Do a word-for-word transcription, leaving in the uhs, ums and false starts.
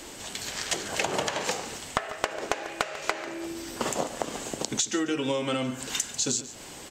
Extruded aluminum. This is